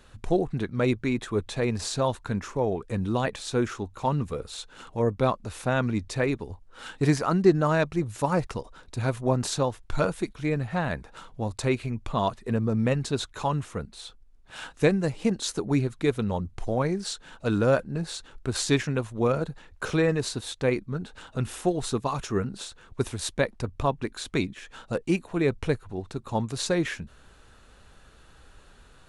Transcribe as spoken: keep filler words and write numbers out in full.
important it may be to attain self-control in light social converse or about the family table, it is undeniably vital to have oneself perfectly in hand while taking part in a momentous conference. Then the hints that we have given on poise, alertness, precision of word, clearness of statement, and force of utterance with respect to public speech are equally applicable to conversation.